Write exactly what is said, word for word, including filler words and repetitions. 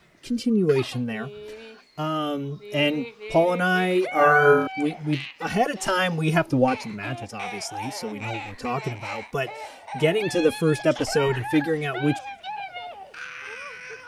continuation there. Um, and Paul and I are, we, we, ahead of time, we have to watch the matches, obviously, so we know what we're talking about, but getting to the first episode and figuring out which